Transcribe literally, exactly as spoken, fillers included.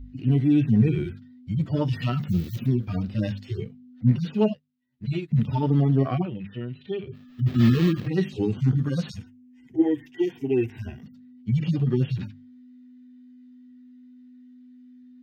The interviews or news, you can call the shots on the History Podcast too. And guess what? Now you can call them on your auto insurance too. With the new price quotes from Progressive. It works just the way it sounds. You can tell Progressive